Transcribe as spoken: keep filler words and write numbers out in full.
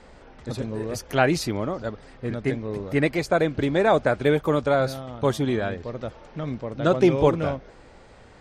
No tengo duda. Es clarísimo, ¿no? No tengo duda. ¿Tiene que estar en primera o te atreves con otras no, posibilidades? No me importa. No me importa. No Cuando te importa. Uno...